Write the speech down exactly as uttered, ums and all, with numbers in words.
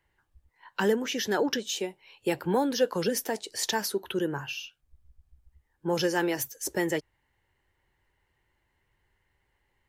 Ale musisz nauczyć się, jak mądrze korzystać z czasu, który masz. Może zamiast spędzać